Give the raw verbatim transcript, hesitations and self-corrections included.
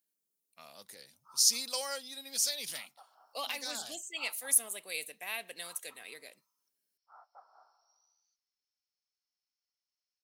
Uh, okay. See, Laura, you didn't even say anything. Well, oh I God. was listening at first, and I was like, wait, is it bad? But no, it's good now. You're good.